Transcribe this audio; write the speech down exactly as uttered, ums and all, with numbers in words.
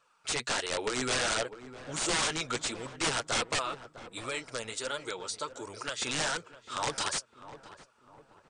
चे कार्यावळी वेळार उजो आनी गचीमुड्डी हाताळपाक इव्हेंट मॅनेजरान वेवस्था करूंक नाशिल्ल्यान हांव धास